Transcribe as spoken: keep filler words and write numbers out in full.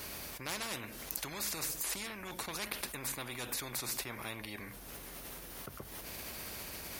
Nein, nein, du musst das Ziel nur korrekt ins Navigationssystem eingeben.